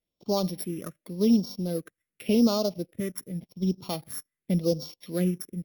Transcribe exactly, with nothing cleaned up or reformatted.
quantity of green smoke came out of the pit in three puffs and went straight into